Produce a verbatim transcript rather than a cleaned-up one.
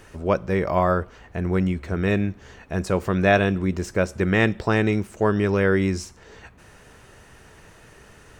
what they are and when you come in. And so from that end, we discussed demand planning, formularies,